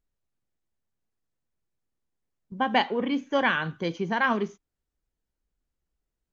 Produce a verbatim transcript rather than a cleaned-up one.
Vabbè, un ristorante, ci sarà un ristorante?